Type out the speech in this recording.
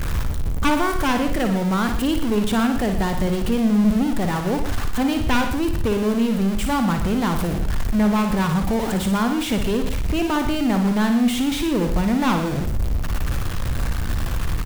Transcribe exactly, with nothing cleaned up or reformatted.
આવા કાર્યક્રમોમાં એક વેચાણકર્તા તરીકે નોંધણી કરાવો અને તાત્વિક તેલોને વેચવા માટે લાવો. નવા ગ્રાહકો અજમાવી શકે તે માટે નમૂનાની શીશીઓ પણ લાવો.